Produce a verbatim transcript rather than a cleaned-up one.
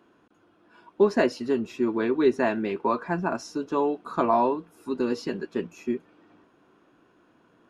欧塞奇镇区为位在美国堪萨斯州克劳福德县的镇区。